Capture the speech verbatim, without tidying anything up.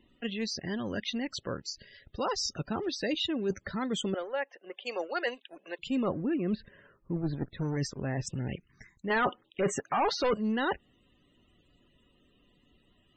strategists and election experts, plus a conversation with Congresswoman-elect Nikema, Women, Nikema Williams, who was victorious last night. Now, it's also not